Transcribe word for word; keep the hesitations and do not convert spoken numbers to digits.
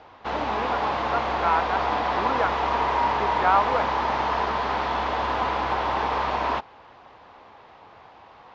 พรุ่งนี้มันวันสงกรานต์นะรู้หรือยังหยุดยาวด้วย